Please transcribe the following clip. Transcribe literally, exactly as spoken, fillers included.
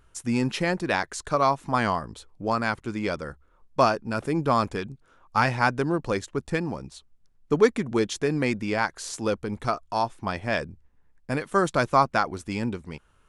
The enchanted axe cut off my arms, one after the other, but, nothing daunted, I had them replaced with tin ones. The wicked witch then made the axe slip and cut off my head, and at first I thought that was the end of me.